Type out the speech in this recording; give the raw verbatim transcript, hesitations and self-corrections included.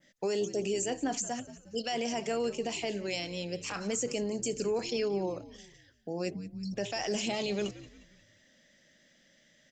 والتجهيزات نفسها بيبقى ليها جو كده حلو، يعني بتحمسك ان انتي تروحي و... وتتفائلي يعني.